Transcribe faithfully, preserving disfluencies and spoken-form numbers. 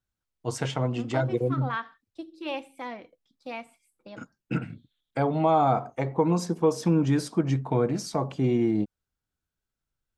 ou se é chamado de Nunca ouvi diagrama. falar. O que que é essa, o que que é esse sistema? É uma, é como se fosse um disco de cores, só que